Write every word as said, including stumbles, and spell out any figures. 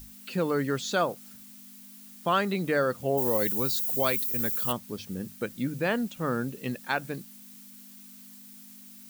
killer yourself. Finding Derek Holroyd was quite an accomplishment, but you then turned in Advent...